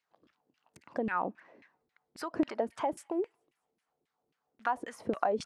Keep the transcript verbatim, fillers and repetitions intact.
Genau. So könnt ihr das testen. Was ist für euch